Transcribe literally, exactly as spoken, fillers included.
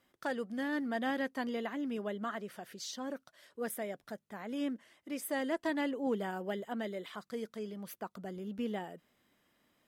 لبنان منارة للعلم والمعرفة في الشرق، وسيبقى التعليم رسالتنا الأولى والأمل الحقيقي لمستقبل البلاد.